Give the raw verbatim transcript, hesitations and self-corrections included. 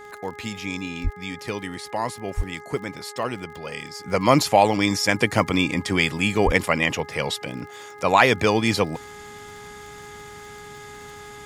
or P G and E, the utility responsible for the equipment that started the blaze, the months following sent the company into a legal and financial tailspin. The liabilities of